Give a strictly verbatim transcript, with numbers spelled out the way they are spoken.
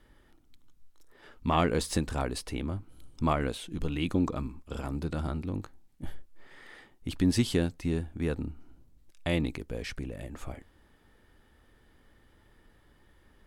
Mal als zentrales Thema, mal als Überlegung am Rande der Handlung. Ich bin sicher, dir werden einige Beispiele einfallen.